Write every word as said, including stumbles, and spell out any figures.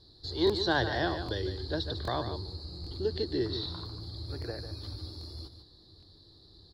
It's inside out, babe. That's the problem. Look at this. Look at that.